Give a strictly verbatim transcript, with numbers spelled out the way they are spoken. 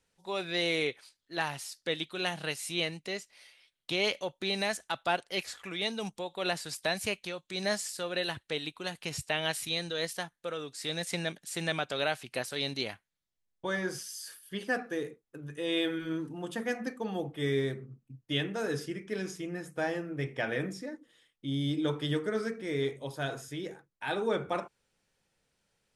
poco de las películas recientes. ¿Qué opinas, aparte, excluyendo un poco la sustancia, qué opinas sobre las películas que están haciendo estas producciones cine- cinematográficas hoy en día? Pues fíjate, em, mucha gente como que tiende a decir que el cine está en decadencia y lo que yo creo es de que, o sea, sí, algo de parte